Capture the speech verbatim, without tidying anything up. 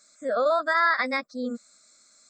スオーバーアナキン